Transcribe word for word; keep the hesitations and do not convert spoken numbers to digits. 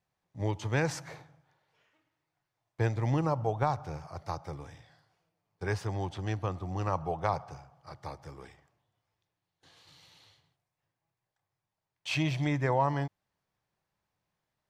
Mulțumesc pentru mâna bogată a Tatălui. Trebuie să mulțumim pentru mâna bogată a Tatălui. cinci mii de oameni